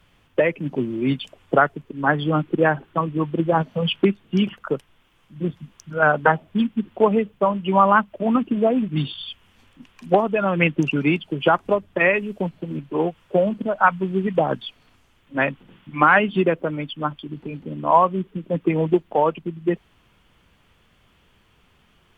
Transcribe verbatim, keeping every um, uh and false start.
técnico-jurídico, trata-se mais de uma criação de obrigação específica do, da, da simples correção de uma lacuna que já existe. O ordenamento jurídico já protege o consumidor contra a abusividade, né? Mais diretamente no artigo trinta e nove e cinquenta e um do Código de Defesa